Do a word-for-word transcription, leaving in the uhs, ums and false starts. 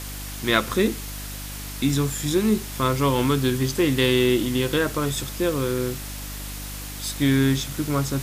Mais après, ils ont fusionné. Enfin, genre en mode Vegeta, il est, il est réapparu sur Terre. Euh, parce que je sais plus comment ça s'appelle.